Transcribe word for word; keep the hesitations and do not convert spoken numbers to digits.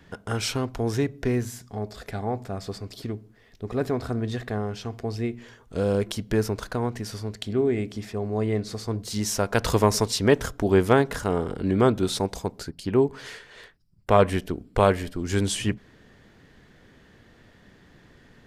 Un chimpanzé pèse entre quarante à soixante kilos. Donc là, tu es en train de me dire qu'un chimpanzé euh, qui pèse entre quarante et soixante kilos et qui fait en moyenne soixante-dix à quatre-vingts centimètres pourrait vaincre un, un humain de cent trente kilos. Pas du tout, pas du tout. Je ne suis